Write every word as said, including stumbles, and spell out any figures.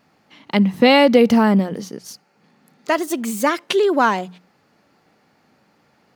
and fair data analysis. That is exactly why